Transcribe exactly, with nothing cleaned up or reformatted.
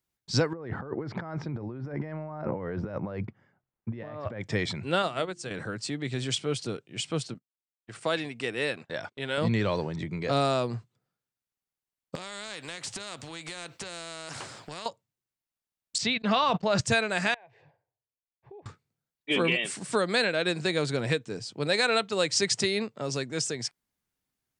Does that really hurt Wisconsin to lose that game a lot, or is that like the well, expectation? No, I would say it hurts you because you're supposed to. You're supposed to. You're fighting to get in. Yeah, you know, you need all the wins you can get. Um. All right, next up we got uh, well, Seton Hall plus ten and a half. Good for, game. For, for a minute, I didn't think I was going to hit this. When they got it up to like sixteen, I was like, this thing's